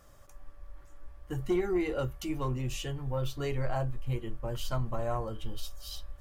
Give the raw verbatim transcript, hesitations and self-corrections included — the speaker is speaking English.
The theory of devolution was later advocated by some biologists.